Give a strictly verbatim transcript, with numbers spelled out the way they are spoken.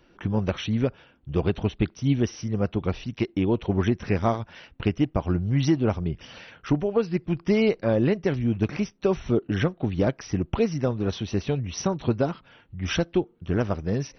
Documents d'archives, de rétrospectives cinématographiques et autres objets très rares prêtés par le musée de l'armée. Je vous propose d'écouter euh, l'interview de Christophe Jankoviak, c'est le président de l'association du Centre d'art du Château de la Vardens.